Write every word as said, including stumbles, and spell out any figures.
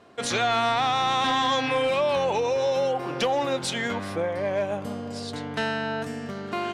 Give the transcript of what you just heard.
Time, oh, don't live too fast.